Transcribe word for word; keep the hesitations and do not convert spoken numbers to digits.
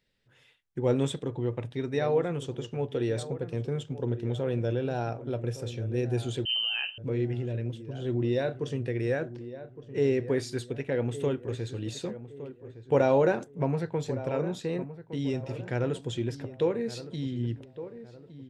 Igual no se preocupe, a partir de Igual no ahora se preocupe, nosotros a como partir de autoridades ahora competentes nos nosotros como comprometimos a autoridades brindarle competentes nos la, la comprometimos a prestación brindarle de, de su la, seguridad. Vigilaremos por su por su seguridad, por su seguridad, por su integridad, seguridad, por su eh, integridad, pues después de que hagamos todo eh, el pues proceso, después de que ¿listo? hagamos todo el proceso, Por ¿listo? ahora vamos a Por ahora concentrarnos en vamos a, con- por ahora identificar a los vamos a posibles identificar a captores los posibles y captores